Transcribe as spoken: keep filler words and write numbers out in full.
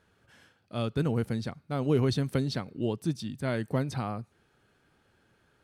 呃，等等我会分享。那我也会先分享我自己在观察